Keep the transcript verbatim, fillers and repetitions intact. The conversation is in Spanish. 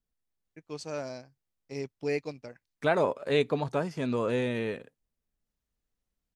¿Qué cosa eh, puede contar? Claro, eh, como estás diciendo, eh,